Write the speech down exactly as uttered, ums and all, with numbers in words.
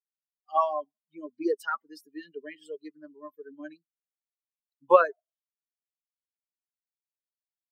um, you know, be at top of this division. The Rangers are giving them a run for their money. But